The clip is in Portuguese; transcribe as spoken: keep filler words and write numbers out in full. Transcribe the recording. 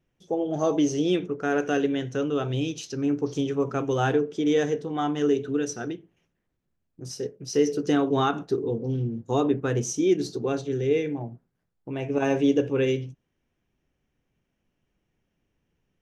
como um hobbyzinho para o cara estar tá alimentando a mente, também um pouquinho de vocabulário, eu queria retomar a minha leitura, sabe? Não sei, não sei se tu tem algum hábito, algum hobby parecido, se tu gosta de ler, irmão. Como é que vai a vida por aí?